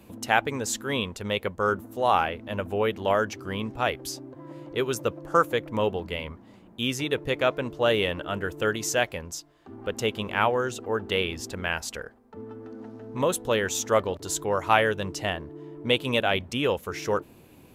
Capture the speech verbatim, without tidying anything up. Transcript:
tapping the screen to make a bird fly and avoid large green pipes. It was the perfect mobile game, easy to pick up and play in under thirty seconds, but taking hours or days to master. Most players struggled to score higher than ten, making it ideal for short